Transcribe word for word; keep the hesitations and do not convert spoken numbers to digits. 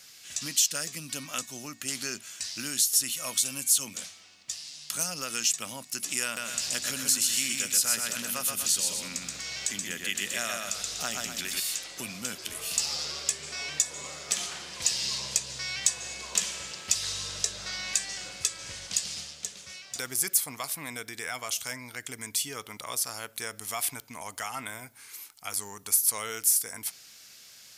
Mit steigendem Alkoholpegel löst sich auch seine Zunge. Prahlerisch behauptet er, er könne sich jederzeit eine Waffe besorgen. In der D D R eigentlich unmöglich. Der Besitz von Waffen in der D D R war streng reglementiert und außerhalb der bewaffneten Organe, also des Zolls, der N V